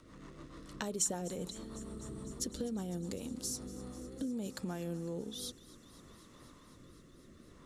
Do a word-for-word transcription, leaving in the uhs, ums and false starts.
I decided to play my own games and make my own rules.